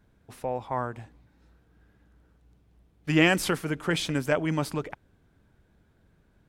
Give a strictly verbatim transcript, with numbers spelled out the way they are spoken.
will fall hard. The answer for the Christian is that we must look